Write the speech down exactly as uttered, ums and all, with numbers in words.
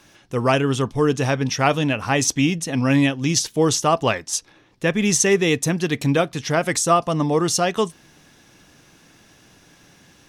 The rider was reported to have been traveling at high speeds and running at least four stoplights. Deputies say they attempted to conduct a traffic stop on the motorcycle.